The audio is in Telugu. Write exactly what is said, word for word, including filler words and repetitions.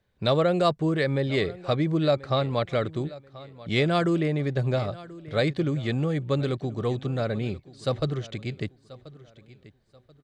నవరంగాపూర్ ఎమ్మెల్యే హబీబుల్లాఖాన్ మాట్లాడుతూ, ఏనాడూ లేని విధంగా రైతులు ఎన్నో ఇబ్బందులకు గురవుతున్నారని సభ దృష్టికి తె